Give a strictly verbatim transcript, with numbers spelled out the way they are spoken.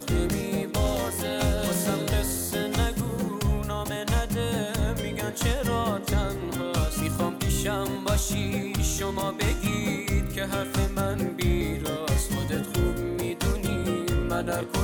میبازه واسم قصه نگو نامه نده میگن چرا تنهاست میخوام پیشم باشی شما بگید که حرف من بیراست خودت خوب میدونی من هر